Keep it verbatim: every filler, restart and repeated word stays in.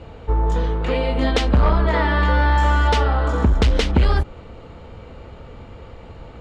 We're gonna go now.